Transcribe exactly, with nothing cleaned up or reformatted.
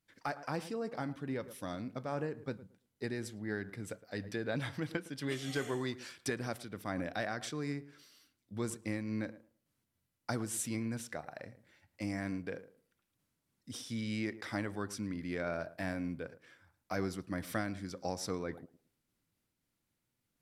I, I feel like I'm pretty upfront about it, but it is weird because I did end up in a situationship where we did have to define it. I actually was in, I was seeing this guy, and he kind of works in media, and I was with my friend who's also like